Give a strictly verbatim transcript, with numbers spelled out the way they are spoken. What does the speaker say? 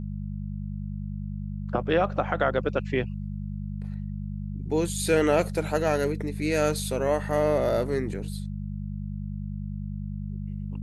طب ايه اكتر حاجة عجبتك فيها؟ بص، انا اكتر حاجة عجبتني فيها الصراحة افنجرز.